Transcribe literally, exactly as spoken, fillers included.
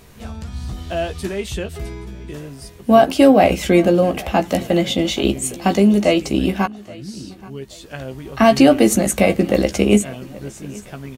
Uh, today's shift is... Work your way through the Launchpad definition sheets, adding the data you have. Which, uh, we Add your business capabilities. Um, this is coming